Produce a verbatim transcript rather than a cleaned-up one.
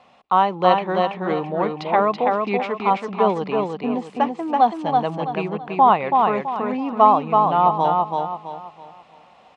I led her led through more through terrible, terrible future possibilities, possibilities in the second, in the second lesson than would be required for a three-volume novel. novel.